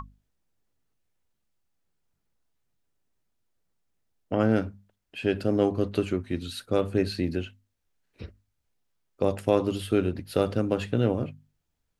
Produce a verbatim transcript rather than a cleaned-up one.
Aynen. Şeytanın Avukatı da çok iyidir. Scarface iyidir. Godfather'ı söyledik. Zaten başka ne var?